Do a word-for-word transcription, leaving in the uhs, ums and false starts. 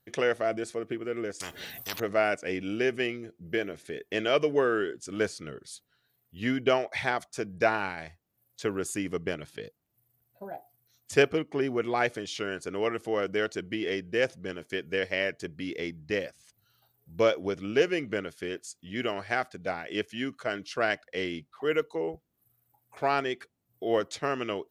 clarify this for the people that are listening. It provides a living benefit. In other words, listeners, you don't have to die to receive a benefit. Correct. Typically with life insurance, in order for there to be a death benefit, there had to be a death. But with living benefits, you don't have to die. If you contract a critical, chronic, or terminal